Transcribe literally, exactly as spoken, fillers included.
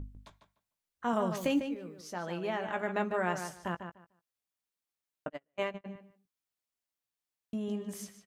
Oh, thank you, Sally. Yeah, I remember us. Uh, and means